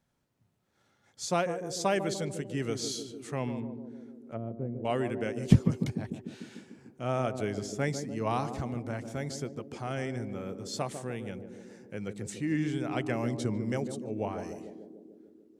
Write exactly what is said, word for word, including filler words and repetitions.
Sa- save us and forgive us from uh, being worried about you coming back. Ah, Jesus, thanks that you are coming back. Thanks that the pain and the, the suffering and, and the confusion are going to melt away.